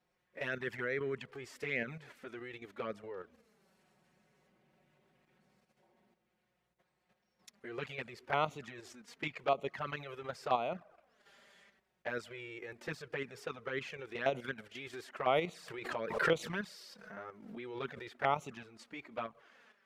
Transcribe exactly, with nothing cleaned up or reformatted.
And if you're able, would you please stand for the reading of God's Word? We're looking at these passages that speak about the coming of the Messiah. As we anticipate the celebration of the advent of Jesus Christ, we call it Christmas. Um, we will look at these passages and speak about